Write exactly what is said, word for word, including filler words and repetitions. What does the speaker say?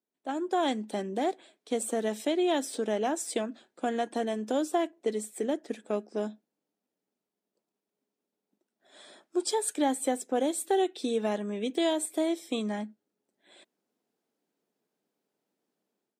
dando a entender que se refería a su relación con la talentosa actriz Sıla Türkoğlu. Muchas gracias por estar aquí y ver mi video hasta el final.